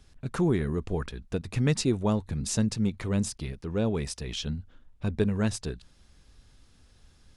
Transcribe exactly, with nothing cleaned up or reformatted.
A courier reported that the committee of welcome sent to meet Kerensky at the railway station had been arrested.